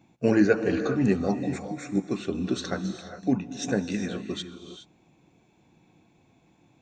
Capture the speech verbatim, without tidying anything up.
On les appelle communément couvrous ou opossums d'Australie pour les distinguer des opossums.